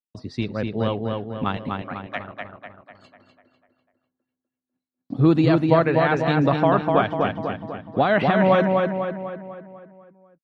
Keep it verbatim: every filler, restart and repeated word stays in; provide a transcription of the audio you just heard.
You see it right see below, below mine, mine, mine, mine. Who the F started asking the hard question? Why are hemorrhoids